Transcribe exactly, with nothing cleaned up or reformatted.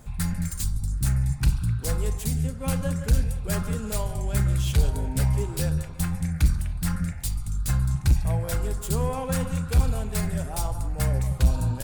When you treat your brother good, when you know when you shouldn't make it left. Or when you throw away the gun and then you have more fun.